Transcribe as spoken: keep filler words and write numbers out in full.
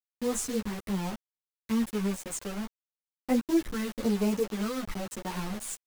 We'll see about that, after his sister, and Heathcliff invaded the lower parts of the house,